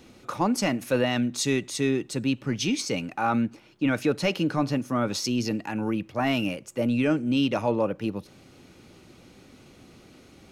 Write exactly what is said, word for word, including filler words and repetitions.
content for them to to to be producing. Um, you know, if you're taking content from overseas and, and replaying it, then you don't need a whole lot of people to